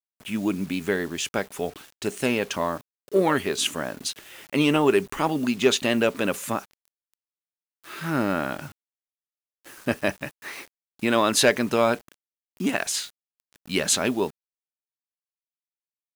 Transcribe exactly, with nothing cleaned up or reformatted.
you wouldn't be very respectful to Theotar or his friends. And you know, it'd probably just end up in a fight. Huh. You know, on second thought, yes. Yes, I will